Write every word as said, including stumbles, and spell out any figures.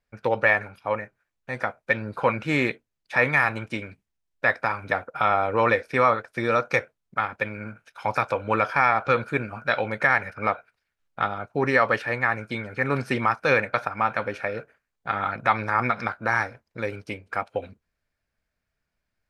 ตัวแบรนด์ของเขาเนี่ยให้กับเป็นคนที่ใช้งานจริงๆแตกต่างจากอ่าโรเล็กที่ว่าซื้อแล้วเก็บอ่าเป็นของสะสมมูลค่าเพิ่มขึ้นเนาะแต่โอเมก้าเนี่ยสำหรับอ่าผู้ที่เอาไปใช้งานจริงๆอย่างเช่นรุ่น ซี Master เนี่ยก็สามารถเอาไปใช้อ่าดำน้ำหนักๆได้เลยจริงๆครับผม